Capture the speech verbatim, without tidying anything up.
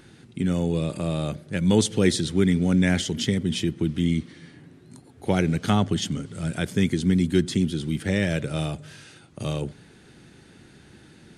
You know, uh, uh, at most places, winning one national championship would be quite an accomplishment. I, I think as many good teams as we've had, uh, uh,